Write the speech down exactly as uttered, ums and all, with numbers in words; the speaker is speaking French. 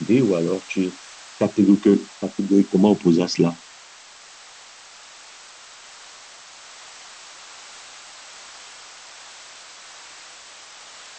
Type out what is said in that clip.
D ou alors tu catégoriquement opposé à cela?